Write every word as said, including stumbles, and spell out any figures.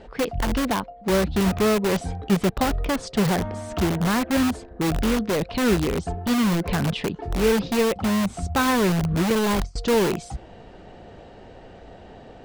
Quit and Give Up Work in Progress is a podcast to help skilled migrants rebuild their careers in a new country. You'll hear inspiring real-life stories,